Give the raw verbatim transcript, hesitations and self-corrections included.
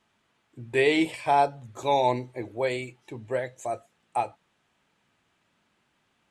They had gone away to breakfast at